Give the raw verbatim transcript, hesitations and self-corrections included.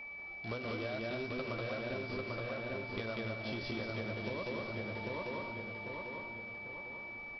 Bueno, ya, ya de esta manera, de esta manera queda muchísimo mejor.